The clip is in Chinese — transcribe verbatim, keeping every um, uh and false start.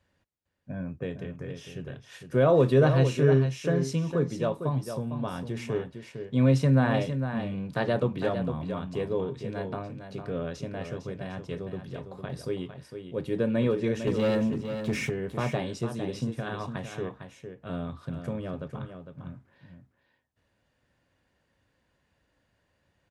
嗯，对对对，是的。主要我觉得还是身心会比较放松吧，就是因为现在嗯大家都比较忙嘛，节奏现在当这个现代社会大家节奏都比较快，所以我觉得能有这个时间，就是发展一些自己的兴趣爱好，还是呃很重要的吧。嗯